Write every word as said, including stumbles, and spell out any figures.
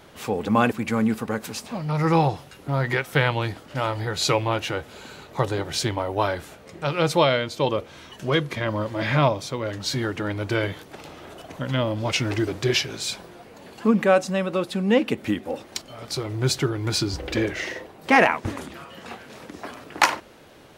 Full. Do you mind if we join you for breakfast? Oh, not at all. I get family. I'm here so much, I hardly ever see my wife. That's why I installed a web camera at my house, so I can see her during the day. Right now, I'm watching her do the dishes. Who in God's name are those two naked people? That's uh, Mister and Missus Dish. Get out!